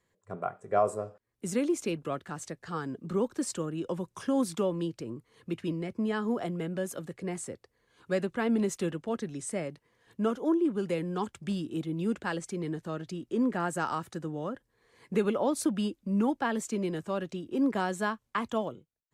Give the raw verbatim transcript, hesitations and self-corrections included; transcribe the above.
come back to Gaza. Israeli state broadcaster Khan broke the story of a closed-door meeting between Netanyahu and members of the Knesset, where the Prime Minister reportedly said, not only will there not be a renewed Palestinian Authority in Gaza after the war, there will also be no Palestinian Authority in Gaza at all.